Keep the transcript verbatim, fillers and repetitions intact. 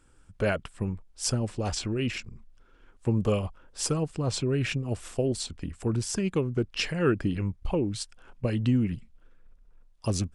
that from self-laceration, from the self-laceration of falsity for the sake of the charity imposed by duty, as